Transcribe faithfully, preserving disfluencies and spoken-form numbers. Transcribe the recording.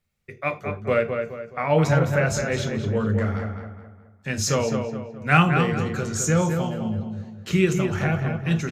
upward, but, but I always had a fascination with the Word of God. And so nowadays, because of cell phone, kids don't have no interest